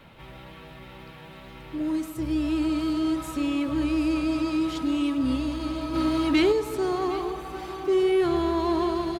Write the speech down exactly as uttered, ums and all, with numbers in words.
Мой свет Всевышний в небесах,